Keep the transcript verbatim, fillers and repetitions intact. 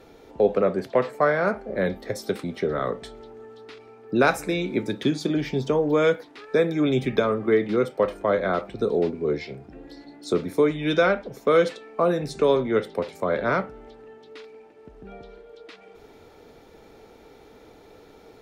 Open up the Spotify app and test the feature out. Lastly, if the two solutions don't work, then you will need to downgrade your Spotify app to the old version. So before you do that, first uninstall your Spotify app.